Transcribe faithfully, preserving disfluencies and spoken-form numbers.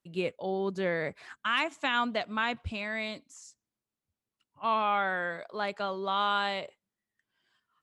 get older, I found that my parents are like a lot